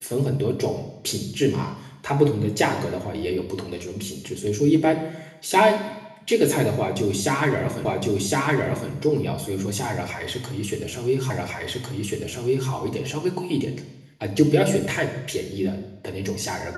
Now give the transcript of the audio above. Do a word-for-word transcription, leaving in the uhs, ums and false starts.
分很多种品质嘛，它不同的价格的话也有不同的这种品质，所以说一般虾这个菜的话就虾仁很话就虾仁很重要，所以说虾仁还是可以选的稍微好，还是可以选的稍微好一点，稍微贵一点的啊，就不要选太便宜的的那种虾仁。